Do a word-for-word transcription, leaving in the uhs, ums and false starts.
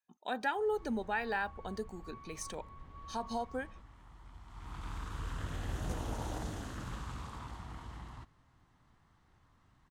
or download the mobile app on the Google Play Store. Hubhopper